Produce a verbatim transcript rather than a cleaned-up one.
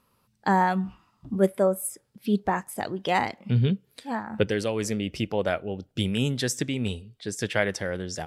um, with those feedbacks that we get. Mm-hmm. Yeah. But there's always going to be people that will be mean just to be mean, just to try to tear others down.